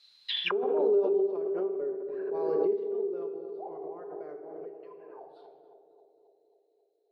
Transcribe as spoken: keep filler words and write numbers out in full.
Normal levels are numbered, while additional levels are marked by Roman numerals.